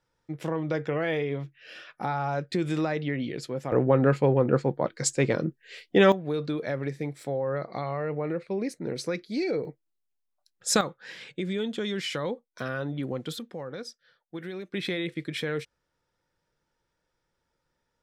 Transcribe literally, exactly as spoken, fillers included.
from the grave uh, to delight your ears with our wonderful, wonderful podcast again. You know, we'll do everything for our wonderful listeners like you. So, if you enjoy your show and you want to support us, we'd really appreciate it if you could share